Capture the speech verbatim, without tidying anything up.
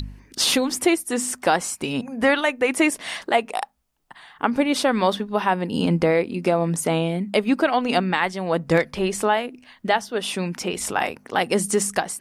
Shrooms taste disgusting. They're like, they taste like, I'm pretty sure most people haven't eaten dirt. You get what I'm saying? If you could only imagine what dirt tastes like, that's what shroom tastes like. Like, it's disgusting.